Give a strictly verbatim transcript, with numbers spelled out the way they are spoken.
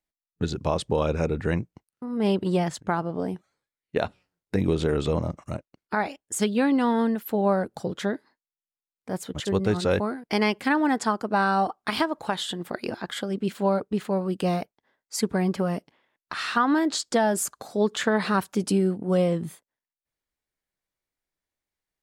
Is it possible I'd had a drink? Maybe. Yes, probably. Yeah. I think it was Arizona, right? All right. So you're known for culture. That's what That's you're what known they say. for. And I kind of want to talk about, I have a question for you, actually, before before we get super into it. How much does culture have to do with